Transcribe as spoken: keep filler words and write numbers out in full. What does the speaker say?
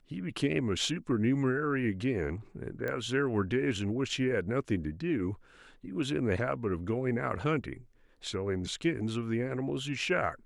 He became a supernumerary again, and as there were days in which he had nothing to do, he was in the habit of going out hunting, selling the skins of the animals he shot.